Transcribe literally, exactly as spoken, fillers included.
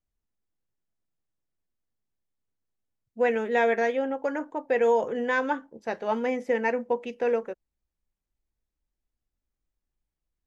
Bueno, la verdad yo no conozco, pero nada más, o sea, te voy a mencionar un poquito lo que